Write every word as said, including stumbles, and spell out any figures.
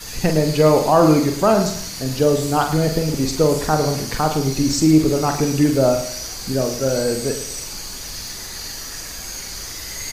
and then Joe are really good friends, and Joe's not doing anything, but he's still kind of under contract with D C, but they're not going to do the, you know, the, the